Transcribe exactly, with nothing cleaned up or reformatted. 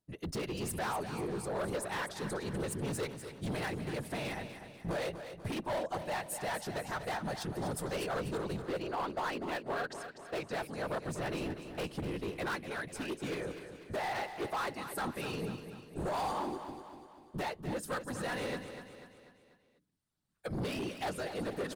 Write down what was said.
Diddy's values or his actions or even his music, you may not even be a fan. But people of that stature that have that much influence where they are literally bidding on buying networks, they definitely are representing a community. And I guarantee you that if I did something wrong that misrepresented me as an individual,